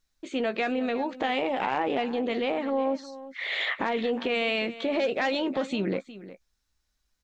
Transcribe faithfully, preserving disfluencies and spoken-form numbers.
sino que a mí me gusta es, ay, alguien de lejos, alguien que, que alguien imposible.